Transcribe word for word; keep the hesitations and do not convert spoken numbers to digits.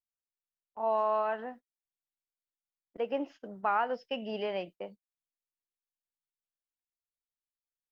और लेकिन स- बाल उसके गीले नहीं थे।